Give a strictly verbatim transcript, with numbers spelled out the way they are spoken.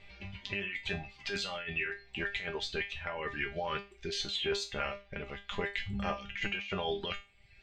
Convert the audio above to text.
and you can design your, your candlestick however you want. This is just uh, kind of a quick uh, traditional look